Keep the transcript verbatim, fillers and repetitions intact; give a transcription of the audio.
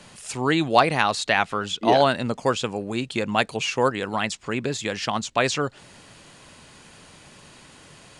three White House staffers yeah. all in, in the course of a week. You had Michael Short, you had Reince Priebus, you had Sean Spicer.